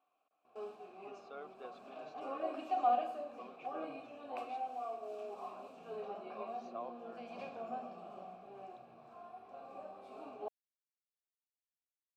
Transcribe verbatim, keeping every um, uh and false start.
He served as minister of Lutheran of Southern Italy.